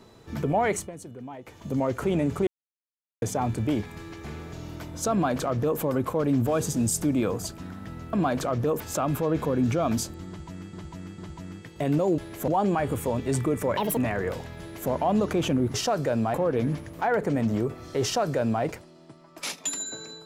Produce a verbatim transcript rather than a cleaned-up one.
The more expensive the mic, the more clean and clear the sound to be. Some mics are built for recording voices in studios. Some mics are built some for recording drums. And no one microphone is good for every scenario. For on-location shotgun mic recording, I recommend you a shotgun mic.